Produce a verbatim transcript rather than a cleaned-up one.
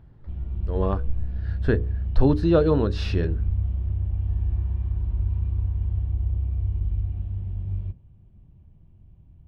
懂吗？所以投资要用的钱，